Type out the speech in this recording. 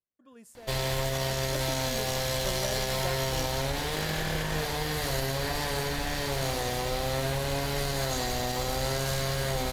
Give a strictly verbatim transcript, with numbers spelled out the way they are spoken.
Say,